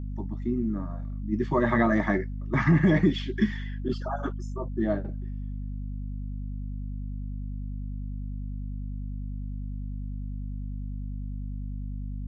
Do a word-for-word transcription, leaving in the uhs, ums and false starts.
طباخين آه، بيضيفوا اي حاجه على اي حاجه. مش مش عارف بالظبط يعني.